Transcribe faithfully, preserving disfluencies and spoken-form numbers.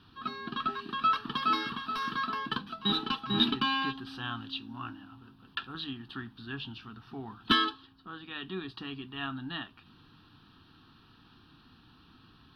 Get the sound that you want out of it. But those are your three positions for the four. So all you got to do is take it down the neck.